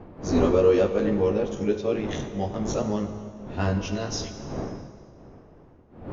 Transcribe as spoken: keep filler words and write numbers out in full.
زیرا برای اولین بار در طول تاریخ ما همزمان پنج نسل